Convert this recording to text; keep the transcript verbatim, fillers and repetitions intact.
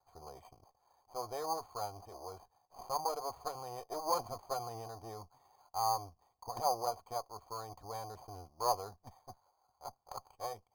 relations. So they were friends. It was somewhat of a friendly, it was a friendly interview. Um, Cornel West kept referring to Anderson as brother. Okay.